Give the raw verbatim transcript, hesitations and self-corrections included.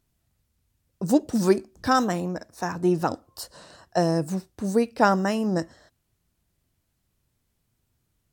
vous pouvez quand même faire des ventes. Euh, vous pouvez quand même